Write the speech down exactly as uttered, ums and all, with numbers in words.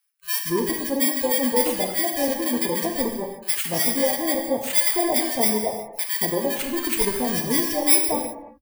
வீட்டுக்கு திரும்பி போகும்போது பஸ்ல போறது எனக்கு ரொம்ப பிடிக்கும். வசதியாக இருக்கும், செலவு கம்மிதான். அதோட புதுசு புதுசா நிறைய